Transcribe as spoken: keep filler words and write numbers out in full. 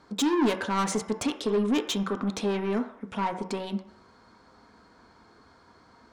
"The junior class is particularly rich in good material," replied the Dean.